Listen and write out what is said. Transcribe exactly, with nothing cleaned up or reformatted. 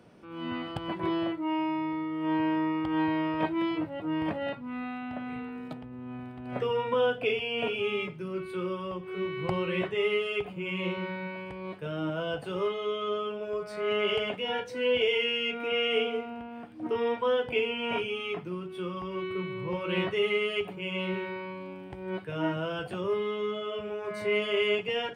তোমাকেই দু চোখ ভরে দেখে কাজল মুছে গেছে একে, তোমাকেই দু চোখ ভরে দেখে কাজল মুছে গেছে।